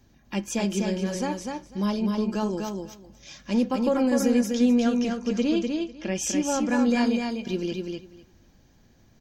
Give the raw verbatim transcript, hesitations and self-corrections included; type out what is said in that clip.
оттягивая назад, назад маленькую, маленькую головку. головку. Они, покорные завитки мелких кудрей, красиво обрамляли, привлекли.